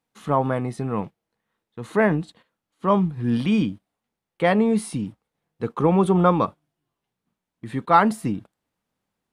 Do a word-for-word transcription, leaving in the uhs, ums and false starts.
Frau-Manny syndrome. So friends, from Lee, can you see the chromosome number? If you can't see,